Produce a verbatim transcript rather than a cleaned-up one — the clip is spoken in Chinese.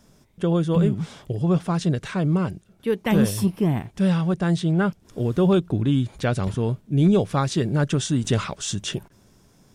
就会说哎、嗯欸，我会不会发现的太慢了，就担心哎，对啊，会担心。那我都会鼓励家长说，你有发现那就是一件好事情。